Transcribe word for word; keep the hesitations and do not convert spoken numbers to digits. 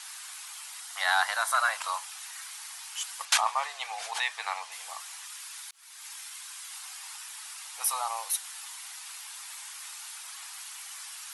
いやー減らさないと。ちょっとあまりにもおデブなので今。そうあの